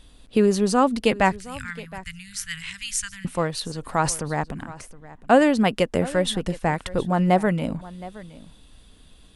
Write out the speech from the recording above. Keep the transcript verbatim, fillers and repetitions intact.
He was resolved to get back to the army with the news that a heavy southern force was across the Rappahannock. Others might get there first with the fact, but one never knew.